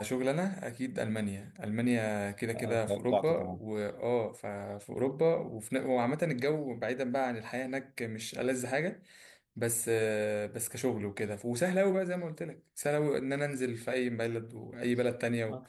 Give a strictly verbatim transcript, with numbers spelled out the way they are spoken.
شغلنا اكيد المانيا. المانيا كده آه، كده في توقعت اوروبا، طبعا. واه ففي اوروبا وفي ن- وعامه الجو بعيدا بقى عن الحياه هناك مش ألذ حاجه. بس آه، بس كشغل وكده، وسهل قوي بقى زي ما قلت لك، سهل قوي ان انا انزل في اي بلد واي بلد تانية،